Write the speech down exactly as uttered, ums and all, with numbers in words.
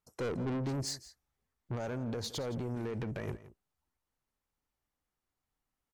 the buildings weren't destroyed in later time.